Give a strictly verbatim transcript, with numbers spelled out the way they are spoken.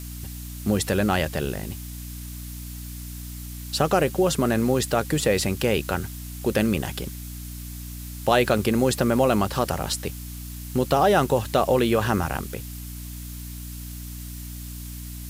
muistelen ajatelleeni. Sakari Kuosmanen muistaa kyseisen keikan, kuten minäkin. Paikankin muistamme molemmat hatarasti, mutta ajankohta oli jo hämärämpi.